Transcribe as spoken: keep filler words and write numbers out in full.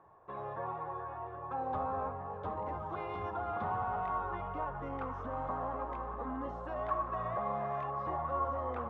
If we've only got this love, I miss adventure for the